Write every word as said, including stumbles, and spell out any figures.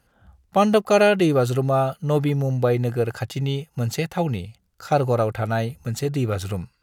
पांडवकाड़ा दैबाज्रुमा नवी मुंबई नोगोर खाथिनि मोनसे थावनि, खारघराव थानाय मोनसे दैबाज्रुम।